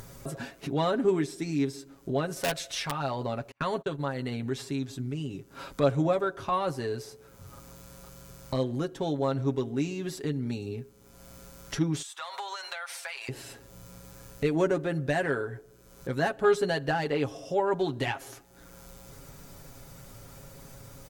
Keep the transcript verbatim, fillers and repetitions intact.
One who receives one such child on account of my name receives me. But whoever causes a little one who believes in me to stumble in their faith, it would have been better if that person had died a horrible death